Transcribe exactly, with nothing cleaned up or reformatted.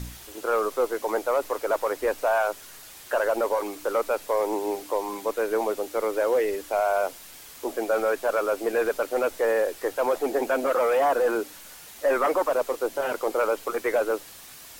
el central europeo que comentabas, porque la policía está cargando con pelotas, con, con botes de humo y con chorros de agua y está intentando echar a las miles de personas que, que estamos intentando rodear el, el banco para protestar contra las políticas del